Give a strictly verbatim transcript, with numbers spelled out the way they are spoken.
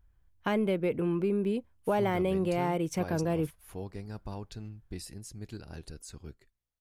hande ɓe ɗum bimbi wala nange yaari caka ngari. Vorgängerbauten bis ins Mittelalter zurück.